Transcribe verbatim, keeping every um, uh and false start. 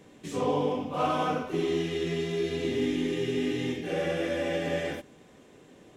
Son partite